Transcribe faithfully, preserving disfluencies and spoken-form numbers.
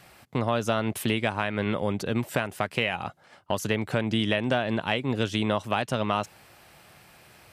Krankenhäusern, Pflegeheimen und im Fernverkehr. Außerdem können die Länder in Eigenregie noch weitere Maßnahmen